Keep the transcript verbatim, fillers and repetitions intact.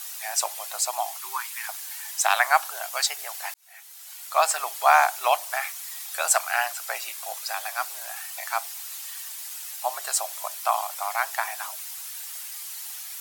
นะส่งผลต่อสมองด้วยนะครับสารระงับเหงื่อก็เช่นเดียวกันนะก็สรุปว่าลดนะเครื่องสำอางสเปรย์ฉีดผมสารระงับเหงื่อนะครับเพราะมันจะส่งผลต่อต่อร่างกายเรา